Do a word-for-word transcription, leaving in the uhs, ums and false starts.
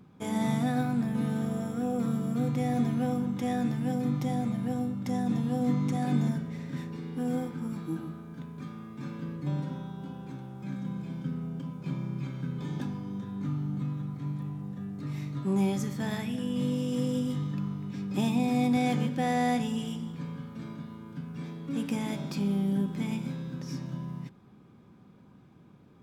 Down the road, down the road, down the road, down the road, down the road, down the road. There's a fight, and everybody, they got two pants.